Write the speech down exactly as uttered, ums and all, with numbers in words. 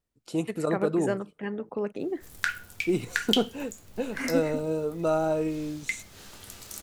Tinha que Você pisar no ficava pé do pisando outro. no pé do coleguinha? Isso. Hã, mas